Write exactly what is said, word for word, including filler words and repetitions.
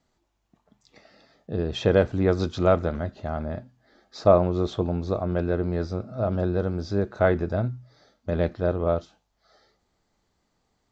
E, şerefli yazıcılar demek. Yani sağımıza solumuza amellerimizi, amellerimizi kaydeden melekler var.